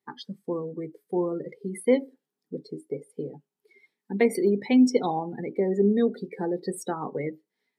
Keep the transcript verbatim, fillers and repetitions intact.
attach the foil with foil adhesive, which is this here. And basically you paint it on and it goes a milky colour to start with,